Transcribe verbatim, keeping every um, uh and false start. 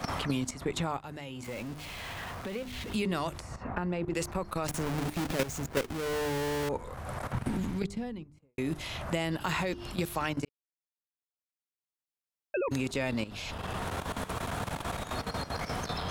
communities, which are amazing. But if you're not, and maybe this podcast is one of the few places that you're returning to, then I hope you're finding your journey.